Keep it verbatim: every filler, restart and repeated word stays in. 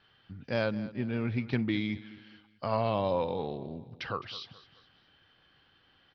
and you know he can be oh terse.